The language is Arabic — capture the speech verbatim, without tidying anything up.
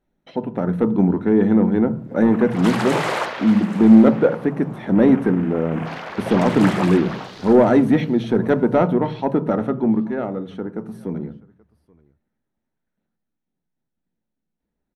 تحطوا تعريفات جمركيه هنا وهنا ايا كانت النسبه، بمبدا فكره حمايه ال- الصناعات المحليه. هو عايز يحمي الشركات بتاعته، يروح حاطط تعريفات جمركيه على الشركات الصينيه.